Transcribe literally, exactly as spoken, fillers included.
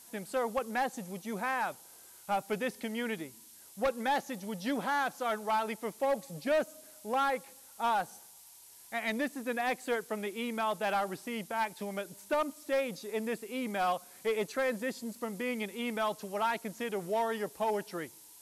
him, sir, what message would you have uh, for this community? What message would you have, Sergeant Riley, for folks just like us? And, and this is an excerpt from the email that I received back to him. At some stage in this email, it, it transitions from being an email to what I consider warrior poetry.